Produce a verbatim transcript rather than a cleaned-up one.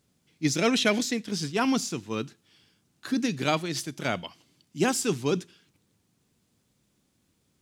Israelul și-a vrut să intereseze. Ia mă să văd cât de gravă este treaba. Ia să văd